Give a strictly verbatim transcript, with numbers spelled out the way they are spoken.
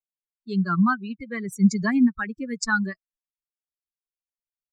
எங்க அம்மா வீட்டு வேலை செஞ்சுதான் என்ன படிக்க வச்சாங்க.